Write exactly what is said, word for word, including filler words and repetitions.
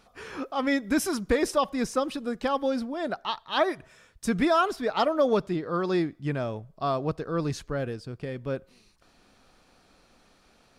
I mean, this is based off the assumption that the Cowboys win. I, I to be honest with you, I don't know what the early, you know, uh, what the early spread is. Okay. But